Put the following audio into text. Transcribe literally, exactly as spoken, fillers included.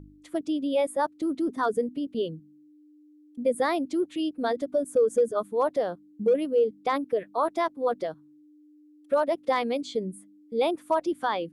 for T D S up to two thousand p p m. Designed to treat multiple sources of water, borewell, tanker, or tap water. Product dimensions. Length forty-five,